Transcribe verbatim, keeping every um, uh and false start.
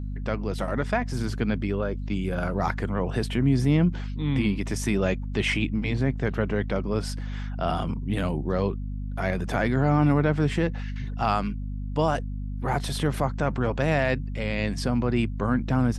Douglas artifacts is just going to be like the uh, Rock and Roll History Museum. Mm. You get to see like the sheet music that Frederick Douglass, um, you know, wrote Eye of the Tiger on or whatever the shit. Um, but Rochester fucked up real bad, and somebody burnt down his